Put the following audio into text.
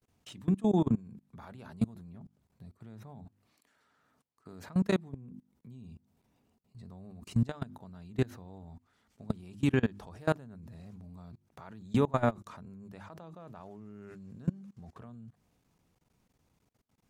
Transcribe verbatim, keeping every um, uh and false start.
기분 좋은 말이 아니거든요. 네, 그래서 그 상대분이 이제 너무 뭐 긴장했거나 이래서 뭔가 얘기를 더 해야 되는데 뭔가 말을 이어가야 가는데 하다가 나오는 뭐 그런